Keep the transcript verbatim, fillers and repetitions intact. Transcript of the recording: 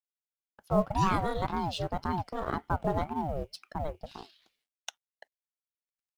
Fou creada en la religió catòlica al poble de Greenwich, Connecticut.